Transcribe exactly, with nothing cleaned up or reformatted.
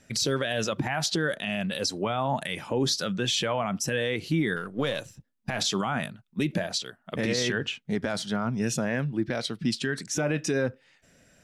I serve as a pastor and as well a host of this show, and I'm today here with Pastor Ryan, lead pastor of hey, Peace Church. Hey, Pastor John. Yes, I am lead pastor of Peace Church. Excited to